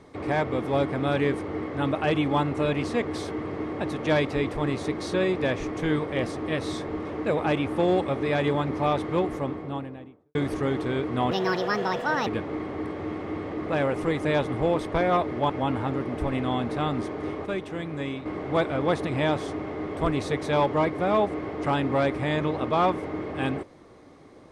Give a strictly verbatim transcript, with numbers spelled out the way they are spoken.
Cab of locomotive number eighty-one thirty-six. That's a J T twenty-six C two S S. There were eighty-four of the eighty-one class built from nineteen eighty-two through to nineteen ninety-one by Clyde. They are a three thousand horsepower, one hundred twenty-nine tonnes, featuring the Westinghouse twenty-six L brake valve, train brake handle above, and